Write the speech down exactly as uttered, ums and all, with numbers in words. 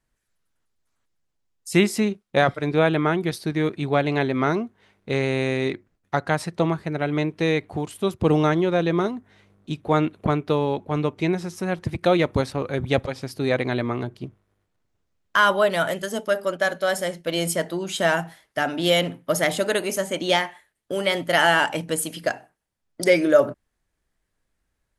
Sí, sí, he aprendido alemán, yo estudio igual en alemán. eh, Acá se toma generalmente cursos por un año de alemán y cuan- cuanto- cuando obtienes este certificado ya puedes, o- eh, ya puedes estudiar en alemán aquí. Ah, bueno, entonces puedes contar toda esa experiencia tuya también. O sea, yo creo que esa sería una entrada específica del Globo.